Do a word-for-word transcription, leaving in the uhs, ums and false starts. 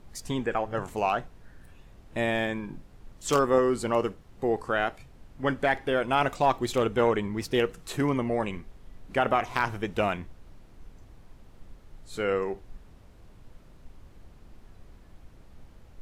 sixteen that I'll never fly, and servos and other bull crap. Went back there at nine o'clock. We started building. We stayed up to two in the morning. Got about half of it done. So